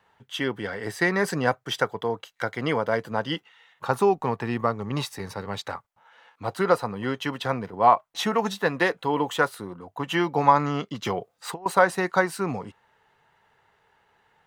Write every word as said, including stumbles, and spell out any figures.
YouTube や エスエヌエス にアップしたことをきっかけに話題となり、数多くのテレビ番組に出演されました。松浦さんの YouTube チャンネルは収録時点で登録者数ろくじゅうごまんにん以上、総再生回数も